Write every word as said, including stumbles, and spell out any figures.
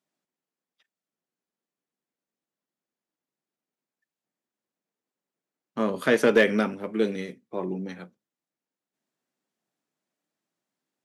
เออใครแสดงนำครับเรื่องนี้พอรู้ไหมครับ